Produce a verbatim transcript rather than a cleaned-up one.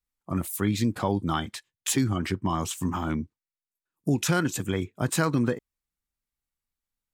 on a freezing cold night two hundred miles from home. Alternatively, I tell them that